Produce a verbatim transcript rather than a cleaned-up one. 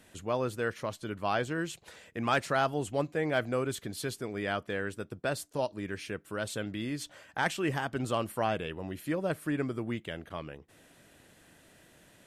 as well as their trusted advisors. In my travels, one thing I've noticed consistently out there is that the best thought leadership for S M Bs actually happens on Friday when we feel that freedom of the weekend coming.